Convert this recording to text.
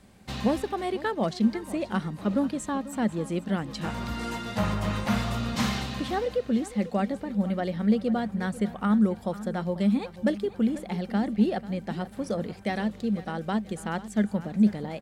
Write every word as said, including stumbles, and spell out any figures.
Voice of America Washington से अहम खबरों के साथ सादिया ज़ेब रांझा। पेशावर के पुलिस हेडक्वार्टर पर होने वाले हमले के बाद न सिर्फ आम लोग खौफजदा हो गए हैं, बल्कि पुलिस एहलकार भी अपने तहफ़्फ़ुज़ और इख्तियारात के मुतालबात के साथ सड़कों पर निकल आए।